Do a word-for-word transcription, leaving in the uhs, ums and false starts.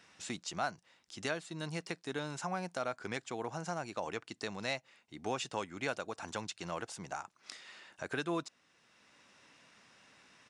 수 있지만 기대할 수 있는 혜택들은 상황에 따라 금액적으로 환산하기가 어렵기 때문에 무엇이 더 유리하다고 단정짓기는 어렵습니다. 그래도